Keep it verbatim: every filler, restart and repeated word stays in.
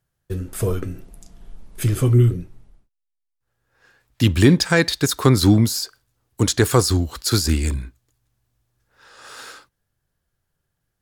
Folgen. Viel Vergnügen. Die Blindheit des Konsums und der Versuch zu sehen.